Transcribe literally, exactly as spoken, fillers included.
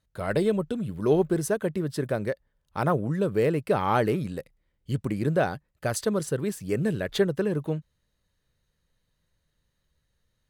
கடைய மட்டும் இவ்ளோ பெருசா கட்டி வச்சிருக்காங்க, ஆனா உள்ள வேலைக்கு ஆளே இல்ல, இப்படி இருந்தா கஸ்டமர் சர்வீஸ் என்ன லட்சணத்துல இருக்கும்?